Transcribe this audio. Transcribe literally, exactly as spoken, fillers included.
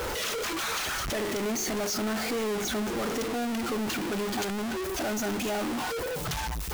Pertenece a la zona G del transporte público metropolitano Transantiago.